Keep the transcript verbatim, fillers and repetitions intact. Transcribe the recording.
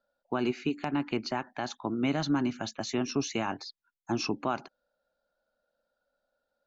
qualifiquen aquests actes com meres manifestacions socials, en suport